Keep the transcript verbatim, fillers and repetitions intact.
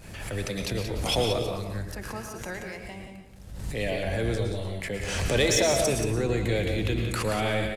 everything. It took a whole lot longer. It took close to thirty, I think. Yeah, it was a long trip. But Asaph did really good. He didn't cry.